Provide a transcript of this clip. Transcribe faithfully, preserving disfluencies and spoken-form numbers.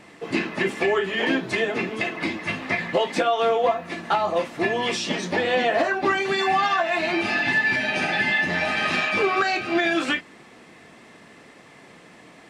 before you dim. I'll tell her what a fool she's been, and bring me wine, make music.